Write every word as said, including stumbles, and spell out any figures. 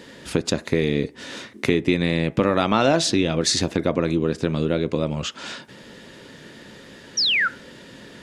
fechas que, que tiene programadas y a ver si se acerca por aquí, por Extremadura, que podamos